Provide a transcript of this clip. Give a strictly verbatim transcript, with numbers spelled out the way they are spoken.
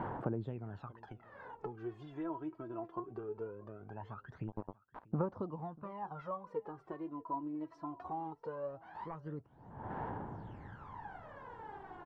Il fallait que j'aille dans la charcuterie. Donc je vivais au rythme de, de, de, de, de la charcuterie. Votre grand-père, Jean, s'est installé donc en mille neuf cent trente, euh, place de l'Hôtel.